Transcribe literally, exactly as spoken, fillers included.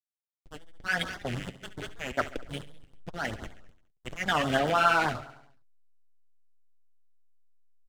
ไม่ผมไม่ได้คุ้นเคยกับพวกนี้เท่าไหร่แต่แน่นอนแล้วว่า